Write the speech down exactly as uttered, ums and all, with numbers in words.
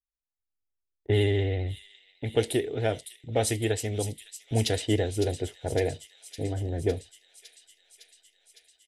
Eh, en cualquier, o sea, va a seguir haciendo muchas giras durante su carrera, me imagino yo.